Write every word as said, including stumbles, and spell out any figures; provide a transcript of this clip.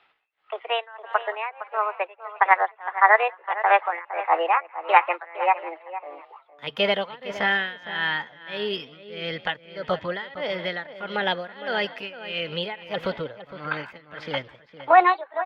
que cree nuevas oportunidades, nuevos derechos para los trabajadores y acabe con la precariedad y la temporalidad en nuestro país. Hay que derogar esa ley del Partido Popular, el de la reforma laboral, o hay que eh, mirar hacia el futuro, como dice el presidente. Bueno, yo creo